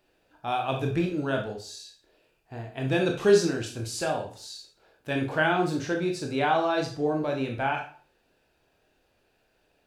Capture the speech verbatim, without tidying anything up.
uh, of the beaten rebels, uh, and then the prisoners themselves, then crowns and tributes of the allies borne by the, amb-